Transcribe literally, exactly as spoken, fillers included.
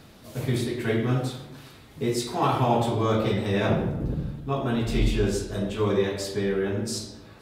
acoustic treatment. It's quite hard to work in here. Not many teachers enjoy the experience.